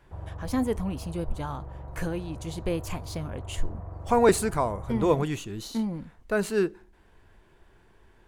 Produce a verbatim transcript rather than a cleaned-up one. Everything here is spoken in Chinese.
好像这个同理心就会比较可以就是被产生而出。换位思考很多人会去学习、嗯嗯、但是